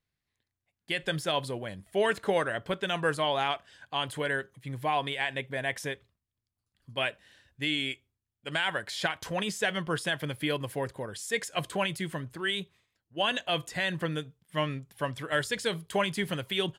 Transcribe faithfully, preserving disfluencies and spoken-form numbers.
get themselves a win. Fourth quarter, I put the numbers all out on Twitter. If you can follow me at Nick Van Exit. But the the Mavericks shot twenty-seven percent from the field in the fourth quarter, six of twenty-two from three, one of ten from the from from th- or six of twenty-two from the field,